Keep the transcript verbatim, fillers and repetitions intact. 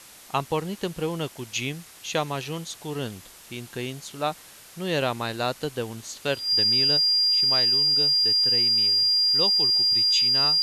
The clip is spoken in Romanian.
Am pornit împreună cu Jim și am ajuns curând, fiindcă insula nu era mai lată de un sfert de milă și mai lungă de trei mile. Locul cu pricina